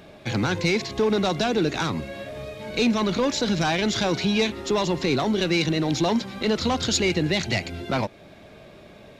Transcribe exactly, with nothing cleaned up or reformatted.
gemaakt heeft, tonen dat duidelijk aan. Een van de grootste gevaren schuilt hier, zoals op veel andere wegen in ons land, in het gladgesleten wegdek, waarop